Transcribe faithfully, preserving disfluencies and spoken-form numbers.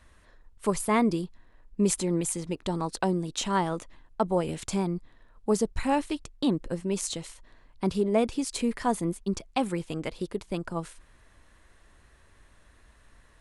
For Sandy, Mister and Missus McDonald's only child, a boy of ten, was a perfect imp of mischief, and he led his two cousins into everything that he could think of.